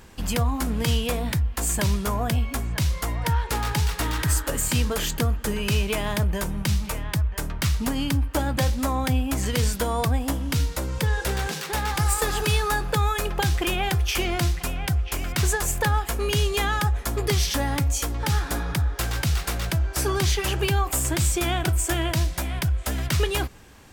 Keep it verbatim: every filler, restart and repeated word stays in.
Идённые со мной, спасибо, что ты рядом. Мы под одной звездой. Сожми ладонь покрепче, заставь меня дышать. Слышишь, бьется сердце. Мне